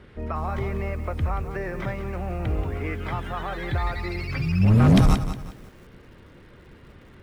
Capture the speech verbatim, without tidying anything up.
तारे ने पसंद मैनू हेठा सहारे ला दे।